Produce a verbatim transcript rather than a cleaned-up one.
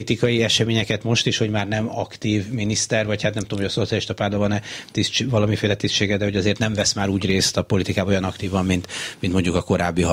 politikai eseményeket most is, hogy már nem aktív miniszter, vagy hát nem tudom, hogy a szocialista pártban van-e tiszt, valamiféle tisztsége, de hogy azért nem vesz már úgy részt a politikában olyan aktívan, mint, mint mondjuk a korábbi